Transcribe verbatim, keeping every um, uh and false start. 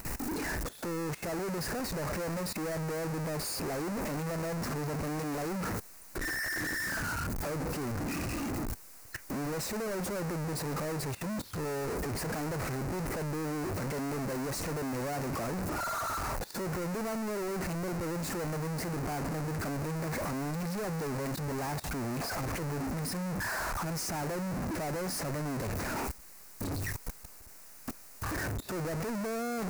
So shall we discuss? Doctor M S, you are there with us live. Anyone else who is attending live? Okay. Yesterday also I took this recall session, so it's a kind of repeat for those who attended the yesterday mega recall. So twenty-one year old female presents to emergency department with complaint of amnesia of the events in the last two weeks after witnessing her sudden father's sudden death. So what is the